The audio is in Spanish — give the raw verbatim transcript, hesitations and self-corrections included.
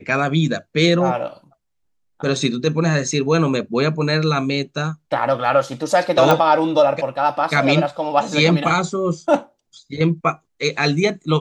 cada vida, pero, Claro, pero si tú te pones a decir, bueno, me voy a poner la meta, claro, claro. Si tú sabes que te van a yo pagar un dólar por cada paso, ya camino verás cómo vas a cien caminar. pasos, cien pa- eh, al día, lo,